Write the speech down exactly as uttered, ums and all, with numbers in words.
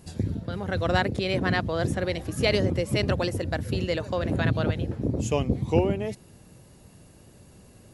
¿Podemos recordar quiénes van a poder ser beneficiarios de este centro? ¿Cuál es el perfil de los jóvenes que van a poder venir? Son jóvenes